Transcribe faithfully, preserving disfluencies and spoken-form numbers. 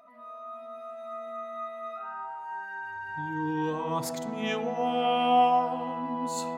You asked me once